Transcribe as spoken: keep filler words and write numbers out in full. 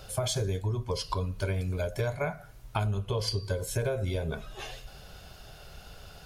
fase de grupos contra Inglaterra, anotó su tercera diana.